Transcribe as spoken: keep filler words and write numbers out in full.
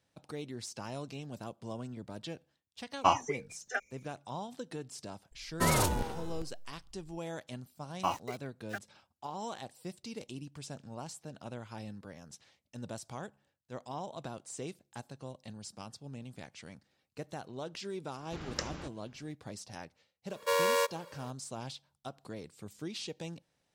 Upgrade your style game without blowing your budget? Check out Quince. They've got all the good stuff, shirts and polos, activewear, and fine leather goods, all at fifty to eighty percent less than other high-end brands. And the best part? They're all about safe, ethical, and responsible manufacturing. Get that luxury vibe without the luxury price tag. Hit up quince.com slash upgrade for free shipping